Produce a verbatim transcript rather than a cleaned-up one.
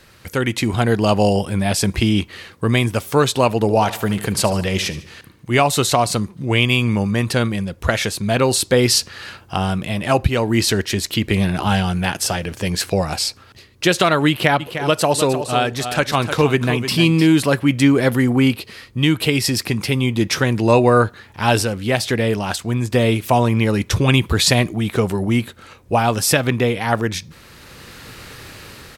thirty-two hundred level in the S and P remains the first level to watch for any consolidation. We also saw some waning momentum in the precious metals space, um, and L P L Research is keeping an eye on that side of things for us. Just on a recap, recap let's also, let's also uh, just uh, touch just on COVID nineteen news like we do every week. New cases continued to trend lower as of yesterday, last Wednesday, falling nearly twenty percent week over week, while the seven-day average